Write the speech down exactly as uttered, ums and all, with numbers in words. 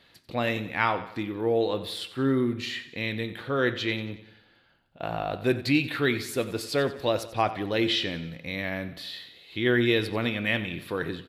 playing out the role of Scrooge and encouraging uh, the decrease of the surplus population. And here he is winning an Emmy for his